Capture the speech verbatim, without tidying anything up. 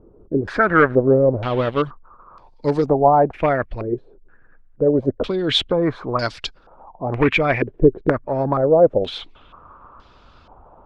In the center of the room, however, over the wide fireplace, there was a clear space left on which I had fixed up all my rifles.